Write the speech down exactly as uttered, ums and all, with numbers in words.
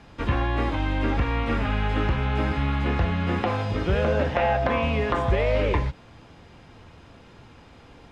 The happiest day.